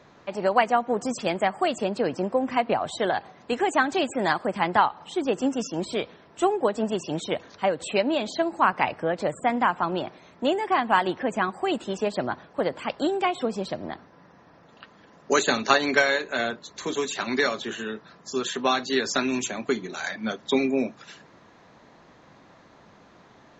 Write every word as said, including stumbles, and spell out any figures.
这个外交部之前在会前就已经公开表示了，李克强这次呢会谈到世界经济形势、中国经济形势，还有全面深化改革这三大方面。您的看法，李克强会提些什么，或者他应该说些什么呢？我想他应该呃突出强调，就是自十八届三中全会以来，那中共